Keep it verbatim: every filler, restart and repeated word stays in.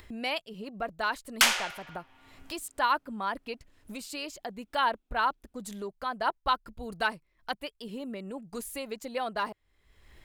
ਮੈਂ ਇਹ ਬਰਦਾਸ਼ਤ ਨਹੀਂ ਕਰ ਸਕਦਾ ਕੀ ਸਟਾਕ ਮਾਰਕੀਟ ਵਿਸ਼ੇਸ਼ ਅਧਿਕਾਰ ਪ੍ਰਾਪਤ ਕੁੱਝ ਲੋਕਾਂ ਦਾ ਪੱਖ ਪੂਰਦਾ ਹੈ ਅਤੇ ਇਹ ਮੈਨੂੰ ਗੁੱਸੇ ਵਿੱਚ ਲਿਆਉਂਦਾ ਹੈ।